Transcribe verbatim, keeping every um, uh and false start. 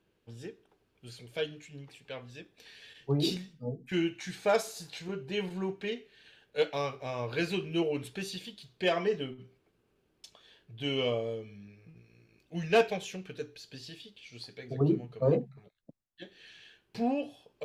de son fine tuning supervisé, oui, qui, oui. que tu fasses, si tu veux, développer euh, un, un réseau de neurones spécifique qui te permet de... de euh, ou une attention peut-être spécifique, je ne sais pas exactement oui, comment, oui. comment... Pour